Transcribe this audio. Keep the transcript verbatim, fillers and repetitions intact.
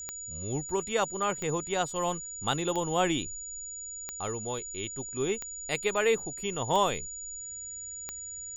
মোৰ প্ৰতি আপোনাৰ শেহতীয়া আচৰণ মানি ল'ব নোৱাৰি আৰু মই এইটোক লৈ একেবাৰেই সুখী নহয়।